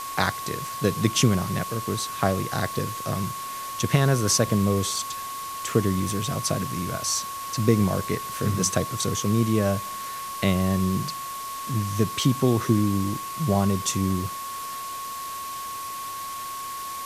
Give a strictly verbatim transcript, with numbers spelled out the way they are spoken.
active. The, the QAnon network was highly active. Um, Japan has the second most Twitter users outside of the U S. It's a big market for mm-hmm. this type of social media, and the people who wanted to